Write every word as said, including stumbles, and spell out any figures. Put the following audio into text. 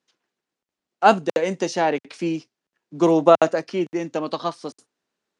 ابدا انت شارك فيه جروبات، اكيد انت متخصص